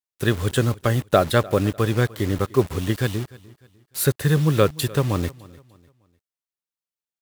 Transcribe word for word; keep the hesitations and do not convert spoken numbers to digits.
ରାତ୍ରି ଭୋଜନ ପାଇଁ ତାଜା ପନିପରିବା କିଣିବାକୁ ଭୁଲିଗଲି, ସେଥିରେ ମୁଁ ଲଜ୍ଜିତ ମନେ କଲି।